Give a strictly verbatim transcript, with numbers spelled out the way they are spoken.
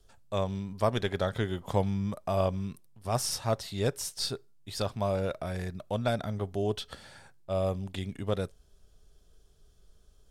ähm, war mir der Gedanke gekommen, ähm, was hat jetzt, ich sag mal, ein Online-Angebot ähm, gegenüber der